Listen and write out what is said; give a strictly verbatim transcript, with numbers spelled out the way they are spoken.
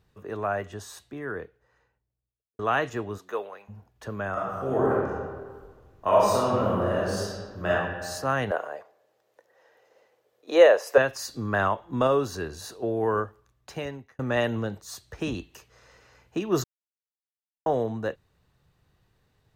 of Elijah's spirit. Elijah was going to Mount Horeb, also known as Mount Sinai. Yes, that's Mount Moses, or Ten Commandments Peak. He was home that